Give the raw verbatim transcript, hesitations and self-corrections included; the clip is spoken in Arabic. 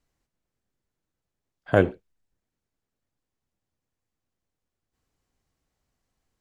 حلو.